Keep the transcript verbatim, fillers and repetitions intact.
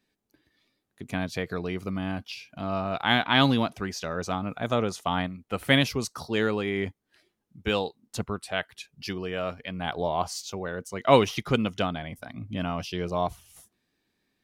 could kind of take or leave the match. Uh, I, I only went three stars on it. I thought it was fine. The finish was clearly built to protect Giulia in that loss, to where it's like, oh, she couldn't have done anything. You know, she was off